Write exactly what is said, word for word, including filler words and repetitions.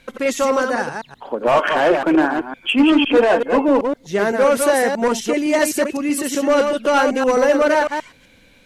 پیش آمده. خدا خیر کنه. چی مشکل است؟ بگو. جاندار صاحب مشکلی است که پلیس شما دو تا اندیوالای ما را